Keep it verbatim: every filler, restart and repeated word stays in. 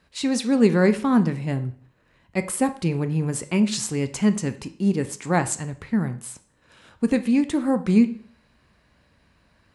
She was really very fond of him, excepting when he was anxiously attentive to Edith's dress and appearance, with a view to her beauty.